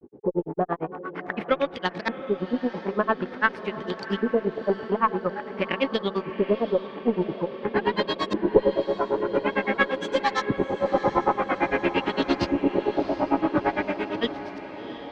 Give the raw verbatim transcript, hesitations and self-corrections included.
con il mare. Di fronte alla pratica di vita primale di maschio dell'equilibrio sanguinario che rendono lo scenario unico.